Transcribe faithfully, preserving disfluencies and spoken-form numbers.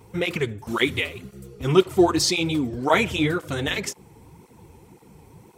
Make it a great day, and look forward to seeing you right here for the next